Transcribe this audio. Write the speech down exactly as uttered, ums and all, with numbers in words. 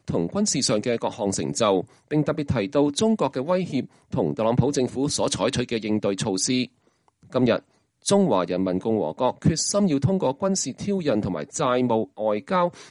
同軍事上嘅各項成就，並特別提到中國嘅威脅同特朗普政府所採取嘅應對措施。今日，中華人民共和國決心要通過軍事挑釁同埋債務外交